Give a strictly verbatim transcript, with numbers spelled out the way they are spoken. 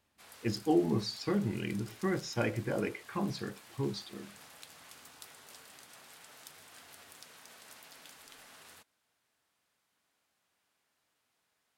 It's almost certainly the first psychedelic concert poster.